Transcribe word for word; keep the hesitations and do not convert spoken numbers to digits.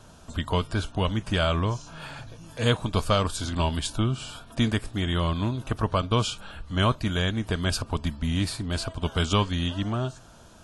προσωπικότητες που αμή τι άλλο έχουν το θάρρος της γνώμης τους, την τεκμηριώνουν και προπαντός με ό,τι λένε, είτε μέσα από την ποίηση, μέσα από το πεζόδι ήγημα,